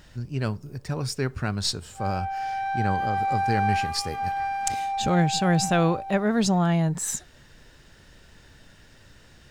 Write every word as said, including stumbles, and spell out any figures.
You know, tell us their premise of, uh, you know, of, of their mission statement. Sure, sure. So at Rivers Alliance,